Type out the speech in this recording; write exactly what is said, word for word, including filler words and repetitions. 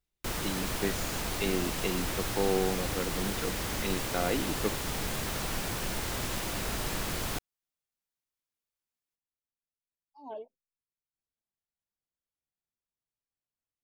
Y pues él, él tocó, me acuerdo mucho, él estaba ahí y tocó. Ay,